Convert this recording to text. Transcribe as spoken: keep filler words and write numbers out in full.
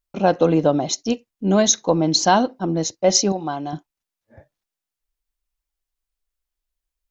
ratolí domèstic no és comensal amb l'espècie humana.